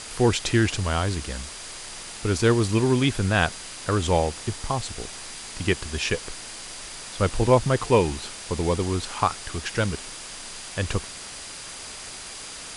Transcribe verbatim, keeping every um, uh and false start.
forced tears to my eyes again. But as there was little relief in that, I resolved, if possible, to get to the ship. So I pulled off my clothes, for the weather was hot to extremity, and took them.